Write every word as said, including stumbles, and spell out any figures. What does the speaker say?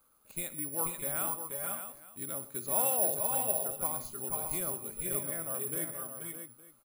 can't be worked can't out, be worked out, you know, because all, all things are possible to Him. Amen. Our big, our big